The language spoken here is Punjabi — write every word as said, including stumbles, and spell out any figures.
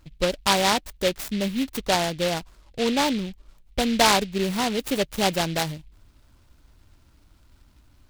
ਉੱਪਰ ਆਯਾਤ ਟੈਕਸ ਨਹੀਂ ਚੁਕਾਇਆ ਗਿਆ, ਉਹਨਾਂ ਨੂੰ ਭੰਡਾਰ ਗ੍ਰਹਿਾਂ ਵਿੱਚ ਰੱਖਿਆ ਜਾਂਦਾ ਹੈ।